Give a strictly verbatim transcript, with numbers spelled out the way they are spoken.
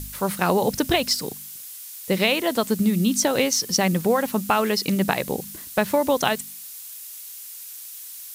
voor vrouwen op de preekstoel. De reden dat het nu niet zo is, zijn de woorden van Paulus in de Bijbel. Bijvoorbeeld uit